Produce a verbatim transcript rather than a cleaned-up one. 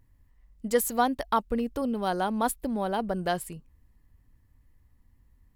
ਜਸਵੰਤ ਆਪਣੀ ਧੁਨ ਵਾਲਾ ਮਸਤ-ਮੌਲਾ ਬੰਦਾ ਸੀ.